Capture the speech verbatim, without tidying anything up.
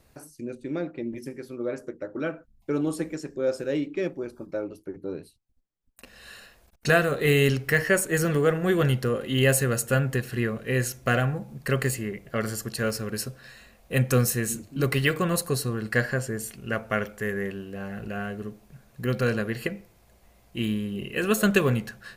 si no estoy mal, que me dicen que es un lugar espectacular, pero no sé qué se puede hacer ahí. ¿Qué me puedes contar al respecto de eso? Claro, el Cajas es un lugar muy bonito y hace bastante frío. Es páramo, creo que sí habrás escuchado sobre eso. Entonces, lo que yo conozco sobre el Cajas es la parte de la, la gru- Gruta de la Virgen y es bastante bonito.